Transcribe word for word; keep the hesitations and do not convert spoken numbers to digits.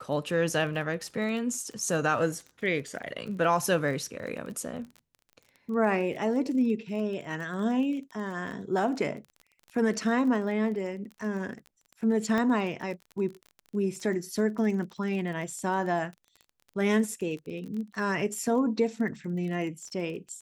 cultures I've never experienced. So that was pretty exciting, but also very scary, I would say. Right. I lived in the U K and I uh, loved it. From the time I landed, uh, from the time I, I we we started circling the plane and I saw the landscaping, uh, it's so different from the United States.